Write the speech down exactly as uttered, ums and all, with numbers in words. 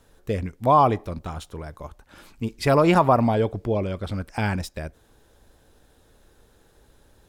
tehnyt, vaalit on taas tulee kohta, niin siellä on ihan varmaan joku puolue, joka sanoo, että äänestäjät